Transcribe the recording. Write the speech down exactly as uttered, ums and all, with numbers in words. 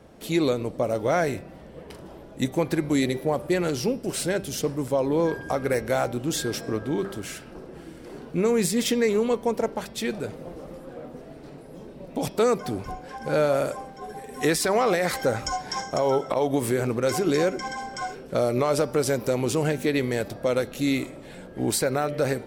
Quila, no Paraguai, e contribuírem com apenas um por cento sobre o valor agregado dos seus produtos, não existe nenhuma contrapartida. Portanto, esse é um alerta ao, ao governo brasileiro. Nós apresentamos um requerimento para que o Senado da República